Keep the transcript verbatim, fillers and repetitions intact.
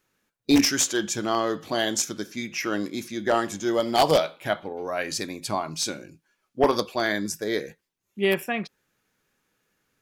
interested to know plans for the future and if you're going to do another capital raise anytime soon. What are the plans there? Yeah, thanks.